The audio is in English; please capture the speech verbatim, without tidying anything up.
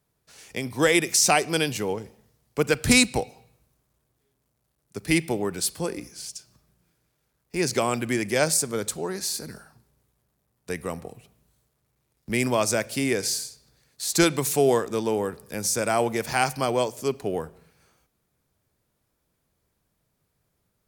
in great excitement and joy. But the people, the people were displeased. He has gone to be the guest of a notorious sinner, they grumbled. Meanwhile, Zacchaeus stood before the Lord and said, I will give half my wealth to the poor.